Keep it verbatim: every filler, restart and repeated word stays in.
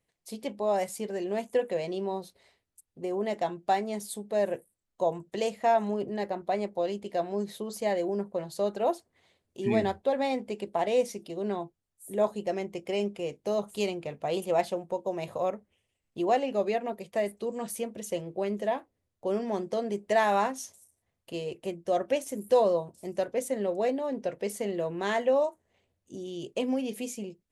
Sí te puedo decir del nuestro que venimos de una campaña súper compleja, muy, una campaña política muy sucia de unos con los otros. Y bueno, Sí, actualmente que parece que uno, lógicamente, creen que todos quieren que al país le vaya un poco mejor, igual el gobierno que está de turno siempre se encuentra con un montón de trabas que, que entorpecen todo, entorpecen lo bueno, entorpecen lo malo, y es muy difícil.